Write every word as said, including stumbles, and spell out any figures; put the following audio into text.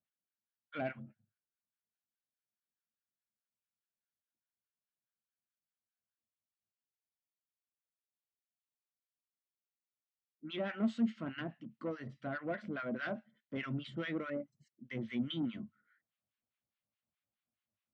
Claro. Mira, no soy fanático de Star Wars, la verdad, pero mi suegro es desde niño.